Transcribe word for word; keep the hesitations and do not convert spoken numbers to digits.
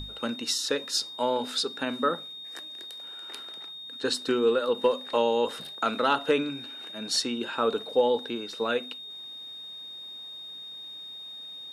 twenty-sixth of September. Just do a little bit of unwrapping and see how the quality is like.